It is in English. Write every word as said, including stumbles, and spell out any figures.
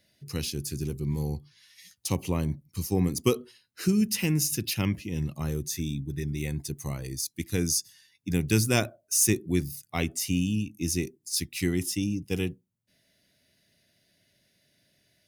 pressure to deliver more top-line performance. But who tends to champion I O T within the enterprise? Because, you know, does that sit with I T? Is it security that are...